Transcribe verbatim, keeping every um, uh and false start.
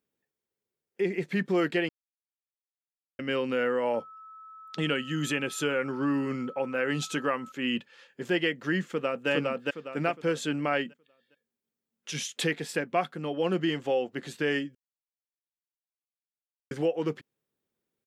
if people are getting Milner or, you know, using a certain rune on their Instagram feed, if they get grief for that, then for that, then, then that person might just take a step back and not want to be involved because they, with what other people